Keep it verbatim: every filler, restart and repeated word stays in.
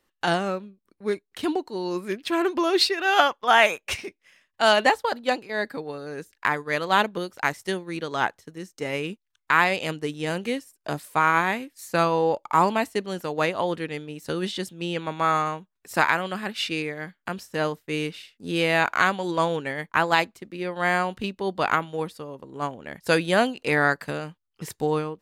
um, with chemicals and trying to blow shit up. Like, uh, that's what young Erica was. I read a lot of books. I still read a lot to this day. I am the youngest of five, so all of my siblings are way older than me. So it was just me and my mom. So I don't know how to share. I'm selfish. Yeah, I'm a loner. I like to be around people, but I'm more so of a loner. So young Erica is spoiled.